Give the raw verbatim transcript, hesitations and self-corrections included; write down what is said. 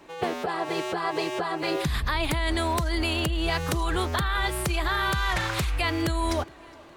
Pavé, pavé, pavé, I had no only a cool of